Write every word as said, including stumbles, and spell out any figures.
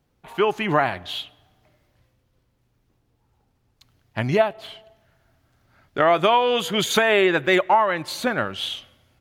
filthy rags. And yet, there are those who say that they aren't sinners,